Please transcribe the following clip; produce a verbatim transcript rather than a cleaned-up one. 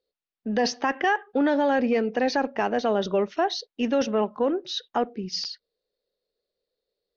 Destaca una galeria amb tres arcades a les golfes i dos balcons al pis.